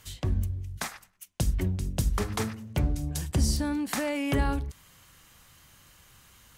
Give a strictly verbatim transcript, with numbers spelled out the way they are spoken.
Let the sun fade out.